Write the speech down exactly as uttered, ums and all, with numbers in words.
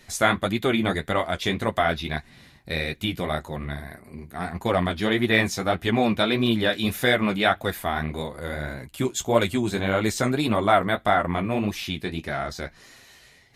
Stampa di Torino, che però a centropagina eh, titola con eh, ancora maggiore evidenza: dal Piemonte all'Emilia, inferno di acqua e fango, eh, chi- scuole chiuse nell'Alessandrino, allarme a Parma, non uscite di casa.